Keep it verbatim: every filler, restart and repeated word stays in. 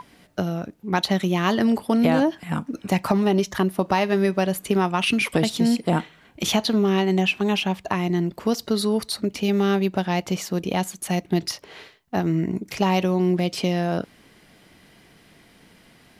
äh, Material im Grunde. Ja, ja. Da kommen wir nicht dran vorbei, wenn wir über das Thema Waschen sprechen. Richtig, ja. Ich hatte mal in der Schwangerschaft einen Kurs besucht zum Thema, wie bereite ich so die erste Zeit mit ähm, Kleidung, welche